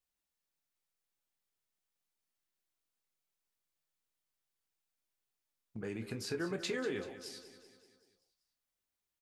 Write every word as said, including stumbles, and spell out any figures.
Maybe consider materials.